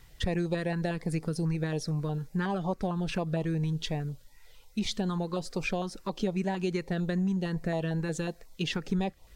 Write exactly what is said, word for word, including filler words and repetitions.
S erővel rendelkezik az univerzumban, nála hatalmasabb erő nincsen. Isten a magasztos az, aki a világegyetemben mindent elrendezett, és aki meg